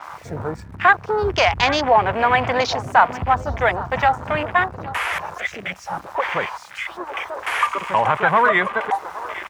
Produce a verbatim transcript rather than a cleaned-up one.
How can you get any one of nine delicious subs plus a drink for just three pounds? Quickly. I'll have to hurry you.